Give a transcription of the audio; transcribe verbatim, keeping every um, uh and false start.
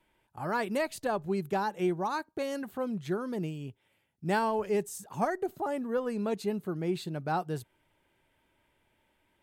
All right, next up, we've got a rock band from Germany. Now, it's hard to find really much information about this.